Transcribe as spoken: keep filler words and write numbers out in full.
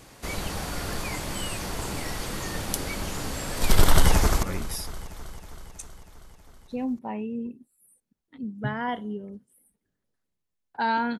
País. ¿Qué un país? Hay varios. Ah,